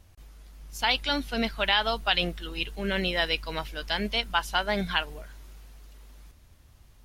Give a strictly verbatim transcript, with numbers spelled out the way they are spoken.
Cyclone fue mejorado para incluir una unidad de coma flotante basada en hardware.